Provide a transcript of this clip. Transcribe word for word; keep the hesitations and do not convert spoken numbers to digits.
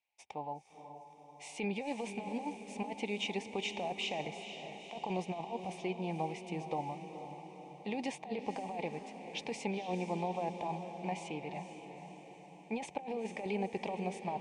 С семьей в основном с матерью через почту общались. Так он узнавал последние новости из дома. Люди стали поговаривать, что семья у него новая там, на севере. Не справилась Галина Петровна с